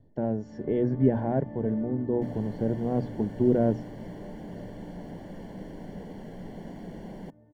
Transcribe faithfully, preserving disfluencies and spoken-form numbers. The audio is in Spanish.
Es viajar por el mundo, conocer nuevas culturas,